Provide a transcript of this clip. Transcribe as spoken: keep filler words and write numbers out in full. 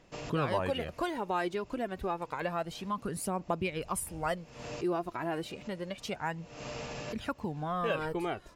كلها ضايجة كلها ضايجة وكلها ما توافق على هذا الشيء. ماكو إنسان طبيعي أصلا يوافق على هذا الشيء. إحنا بدنا نحكي عن الحكومات الحكومات